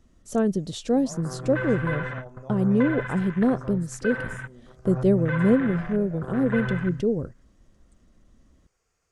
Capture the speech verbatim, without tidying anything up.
signs of distress and struggle again, I knew I had not been mistaken, that there were men with her when I went to her door.